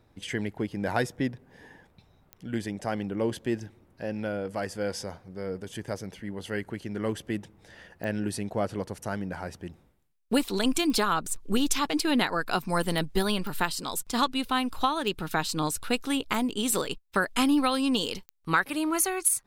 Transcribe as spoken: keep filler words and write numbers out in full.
extremely quick in the high speed, losing time in the low speed, and uh, vice versa. The, the two thousand three was very quick in the low speed and losing quite a lot of time in the high speed. With LinkedIn Jobs, we tap into a network of more than a billion professionals to help you find quality professionals quickly and easily for any role you need. Marketing wizards?